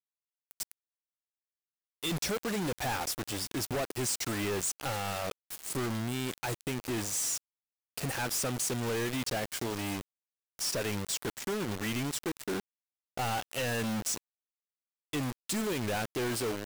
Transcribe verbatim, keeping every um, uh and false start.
interpreting the past, which is, is what history is, uh, for me, I think is can have some similarity to actually studying scripture and reading scripture. Uh, and in doing that, there's a